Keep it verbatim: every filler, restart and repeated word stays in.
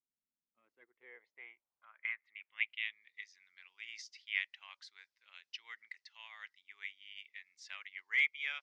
Uh, Secretary of State uh, Antony Blinken is in the Middle East. He had talks with uh, Jordan, Qatar, the U A E, and Saudi Arabia.